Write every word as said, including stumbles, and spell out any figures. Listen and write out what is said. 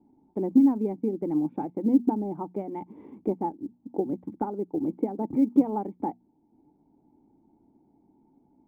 että minä vien silti ne mun saiset. Nyt mä menen hakemaan ne kesäkumit, talvikumit sieltä kellarista.